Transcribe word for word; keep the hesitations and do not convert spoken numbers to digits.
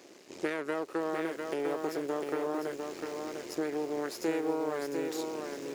They have Velcro on it, maybe I'll put some Velcro on it to make it a little more stable and